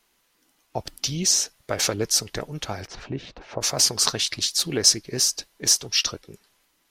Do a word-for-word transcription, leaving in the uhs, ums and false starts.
Ob dies bei Verletzung der Unterhaltspflicht verfassungsrechtlich zulässig ist, ist umstritten.